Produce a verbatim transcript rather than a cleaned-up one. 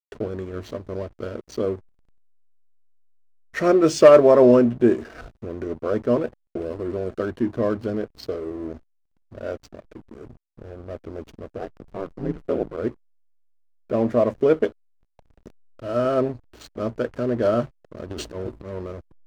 twenty or something like that. So trying to decide what I wanted to do. I'm going to do a break on it. Well, there's only thirty-two cards in it, so that's not too good. And not to mention the fact it's hard for me to fill a break. Don't try to flip it. I'm just not that kind of guy. I just don't, I don't know.